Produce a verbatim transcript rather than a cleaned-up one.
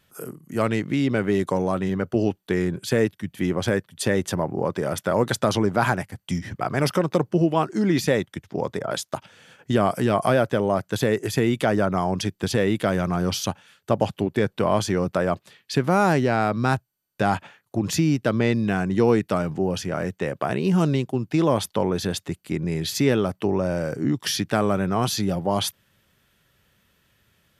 Jani, viime viikolla niin me puhuttiin seitsemänkymmentä–seitsemänkymmentäseitsemän-vuotiaista ja oikeastaan se oli vähän ehkä tyhmää. Meidän olisi kannattanut puhua vaan yli seitsemänkymmentävuotiaista ja, ja ajatella, että se, se ikäjana on sitten se ikäjana, jossa tapahtuu tiettyjä asioita ja se vääjäämättä, kun siitä mennään joitain vuosia eteenpäin, ihan niin kuin tilastollisestikin, niin siellä tulee yksi tällainen asia vasta.